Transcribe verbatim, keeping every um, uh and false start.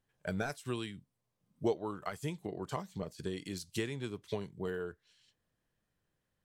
And that's really what we're, I think what we're talking about today is getting to the point where